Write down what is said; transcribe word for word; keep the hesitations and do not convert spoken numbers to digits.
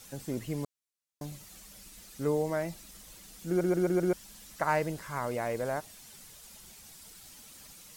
หนังสือพิมพ์รู้ไหมเรือเรือเรือกลายเป็นข่าวใหญ่ไปแล้ว